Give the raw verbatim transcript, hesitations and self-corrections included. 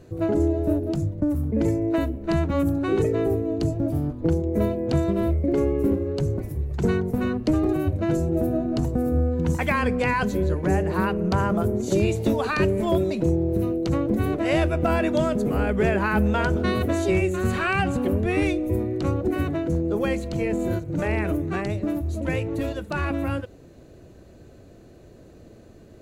I got a gal, she's a red hot mama. She's too hot for me. Everybody wants my red hot mama. She's as hot as can be. The way she kisses, man oh man, straight to the fire from the